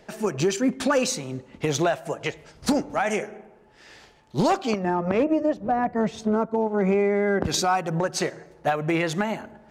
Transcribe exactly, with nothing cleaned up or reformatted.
foot, just replacing his left foot, just boom, right here. Looking now, maybe this backer snuck over here, decide to blitz here. That would be his man.